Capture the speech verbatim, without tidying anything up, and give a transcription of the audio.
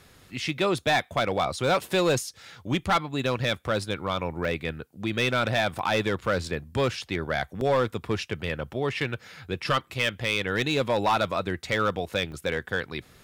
She goes back quite a while. So without Phyllis, we probably don't have President Ronald Reagan. We may not have either President Bush, the Iraq War, the push to ban abortion, the Trump campaign, or any of a lot of other terrible things that are currently